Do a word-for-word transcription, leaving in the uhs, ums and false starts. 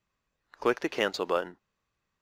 Click the Cancel button.